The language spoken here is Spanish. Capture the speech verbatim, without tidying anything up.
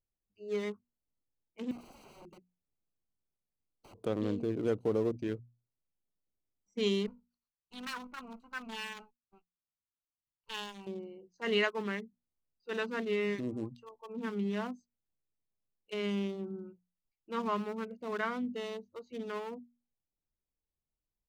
Y es, es importante. Totalmente Y de acuerdo contigo. sí, y me gusta mucho también eh, salir a comer. Suelo salir Ujú. mucho con mis amigas. em, Nos vamos a restaurantes o si no,